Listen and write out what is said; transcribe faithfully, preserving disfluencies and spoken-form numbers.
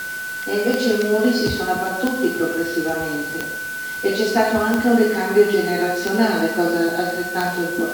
E invece i muri si sono abbattuti progressivamente e c'è stato anche un ricambio generazionale, cosa altrettanto importante.